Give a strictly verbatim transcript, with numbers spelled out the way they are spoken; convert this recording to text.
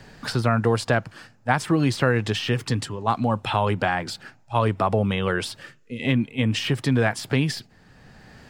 boxes on our doorstep. That's really started to shift into a lot more poly bags, poly bubble mailers, and, and shift into that space.